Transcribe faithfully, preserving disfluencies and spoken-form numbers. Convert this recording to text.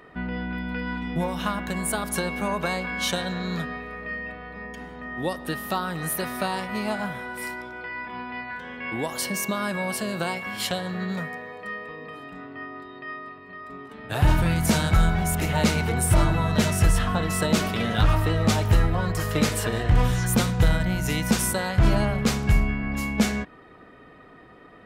What happens after probation? What defines the faith? What is my motivation? Every time I misbehave in someone else's heart is aching, I feel like the one defeated. It's not that easy to say.